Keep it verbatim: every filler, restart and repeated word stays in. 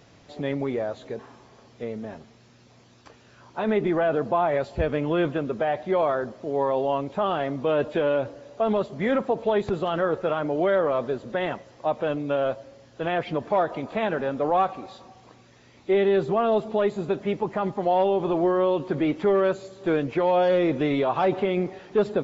In His name we ask it. Amen. I may be rather biased, having lived in the backyard for a long time, but uh, one of the most beautiful places on earth that I'm aware of is Banff, up in uh, the National Park in Canada, in the Rockies. It is one of those places that people come from all over the world to be tourists, to enjoy the uh, hiking, just to